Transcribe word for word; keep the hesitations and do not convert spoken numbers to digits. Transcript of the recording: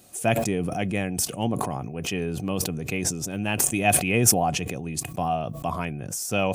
effective against Omicron, which is most of the cases. And that's the F D A's logic, at least, uh, behind this. So